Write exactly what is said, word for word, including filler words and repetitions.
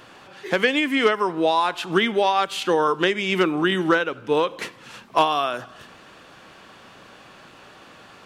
Have any of you ever watched, rewatched, or maybe even reread a book? Uh,